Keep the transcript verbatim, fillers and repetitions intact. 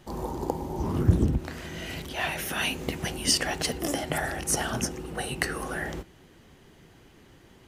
Yeah, I find when you stretch it thinner, it sounds way cooler.